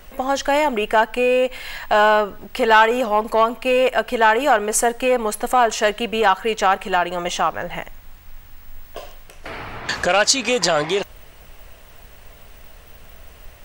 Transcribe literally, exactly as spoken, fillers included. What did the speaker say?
पहुंच गए। अमेरिका के खिलाड़ी, हांगकांग के खिलाड़ी और मिस्र के मुस्तफ़ा अल-शर्की भी आखिरी चार खिलाड़ियों में शामिल हैं। कराची के जहांगीर